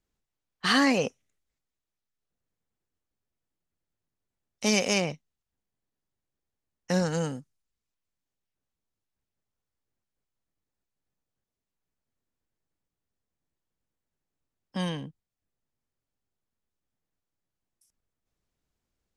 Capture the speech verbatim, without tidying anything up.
はい。ええ、ええ。うんうん。うん。